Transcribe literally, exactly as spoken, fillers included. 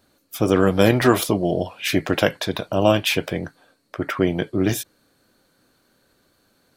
For the remainder of the war, she protected Allied shipping between Ulithi